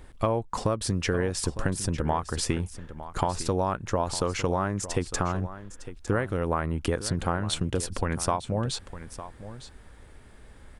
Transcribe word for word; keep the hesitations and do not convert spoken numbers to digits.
Oh, clubs injurious to Princeton democracy, cost a lot, draw social lines, take time, the regular line you get sometimes from disappointed sophomores.